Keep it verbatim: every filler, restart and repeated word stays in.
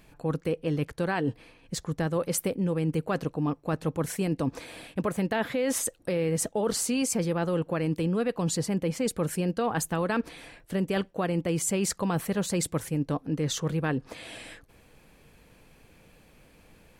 Corte Electoral, escrutado este noventa y cuatro coma cuatro por ciento. En porcentajes, eh, Orsi se ha llevado el cuarenta y nueve coma sesenta y seis por ciento hasta ahora, frente al cuarenta y seis coma cero seis por ciento de su rival.